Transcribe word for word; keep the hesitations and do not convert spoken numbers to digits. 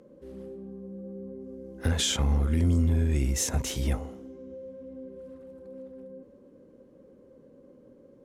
Un champ lumineux et scintillant.